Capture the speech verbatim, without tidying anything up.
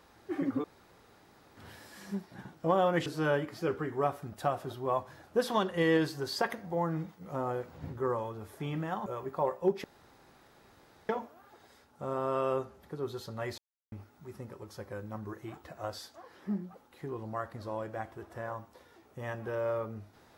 The one is, uh, you can see they're pretty rough and tough as well. This one is the second born uh, girl, the female. Uh, we call her Ocho. Uh, because it was just a nice, we think it looks like a number eight to us. Cute little markings all the way back to the tail. And um,